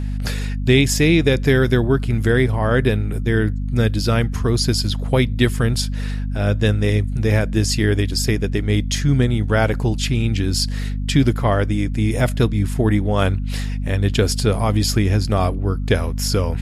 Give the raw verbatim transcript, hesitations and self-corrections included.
They say that they're they're working very hard, and their the design process is quite different uh, than they they had this year. They just say that they made too many radical changes to the car, the the F W forty-one, and it just uh, obviously has not worked out. So